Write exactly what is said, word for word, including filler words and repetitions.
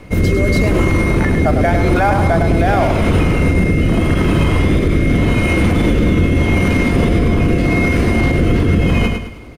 จิโอเช่นทำการยิงแล้วทำการยิงแล้ว